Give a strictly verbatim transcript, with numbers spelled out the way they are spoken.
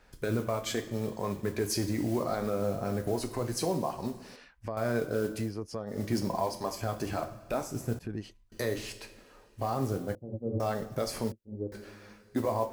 Bällebad schicken und mit der C D U eine, eine große Koalition machen, weil äh, die sozusagen in diesem Ausmaß fertig haben. Das ist natürlich echt Wahnsinn. Da kann man sagen, das funktioniert überhaupt